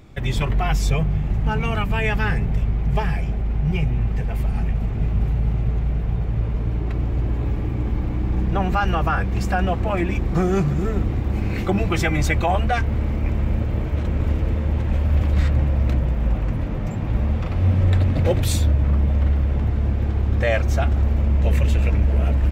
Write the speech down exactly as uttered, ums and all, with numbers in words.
di sorpasso, ma allora vai avanti, vai, niente da fare. Non vanno avanti, stanno poi lì. Comunque siamo in seconda. Ops. Terza, o forse solo in quarta.